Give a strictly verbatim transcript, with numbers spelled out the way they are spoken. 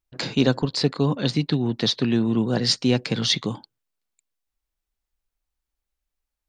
Irakurtzeko ez ditugu testuliburu garestiak erosiko.